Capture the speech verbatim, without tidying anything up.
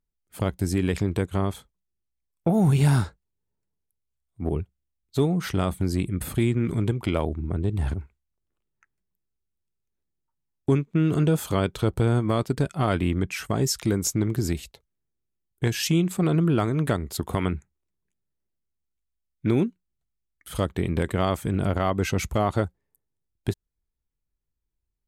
fragte sie lächelnd der Graf. »Oh ja.« »Wohl, so schlafen Sie im Frieden und im Glauben an den Herrn.« Unten an der Freitreppe wartete Ali mit schweißglänzendem Gesicht. Er schien von einem langen Gang zu kommen. »Nun?« fragte ihn der Graf in arabischer Sprache.